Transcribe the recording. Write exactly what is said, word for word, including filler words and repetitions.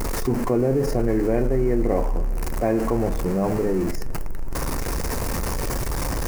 Sus colores son el verde y el rojo, tal como su nombre dice.